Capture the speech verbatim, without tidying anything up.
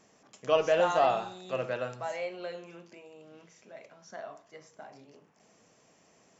study but then learn new things like outside of just studying